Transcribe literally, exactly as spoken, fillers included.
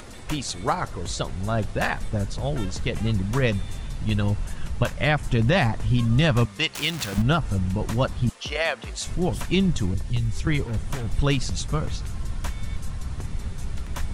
piece of rock or something like that. That's always getting into bread, you know. But after that, he never bit into nothing but what he jabbed his fork into it in three or four places first.